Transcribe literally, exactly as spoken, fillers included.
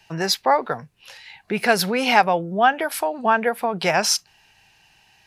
on this program because we have a wonderful, wonderful guest